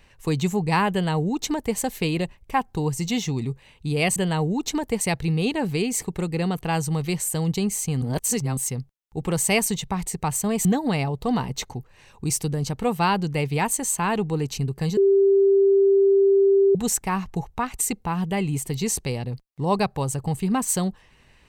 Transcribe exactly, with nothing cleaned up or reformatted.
Foi divulgada na última terça-feira, quatorze de julho, e esta na última terça é a primeira vez que o programa traz uma versão de ensino à distância. O processo de participação não é automático. O estudante aprovado deve acessar o boletim do candidato e buscar por participar da lista de espera. Logo após a confirmação,